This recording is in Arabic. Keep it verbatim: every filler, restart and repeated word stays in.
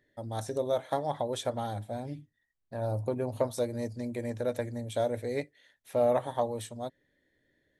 مع سيدي الله يرحمه حوشها معاه، فاهم؟ آه، كل يوم خمسة جنيه، اتنين جنيه، تلاتة جنيه، مش عارف ايه. فراح احوشه معاه.